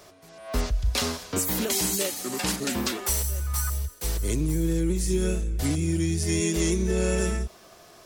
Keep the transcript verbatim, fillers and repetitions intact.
And you there is your, we is in there.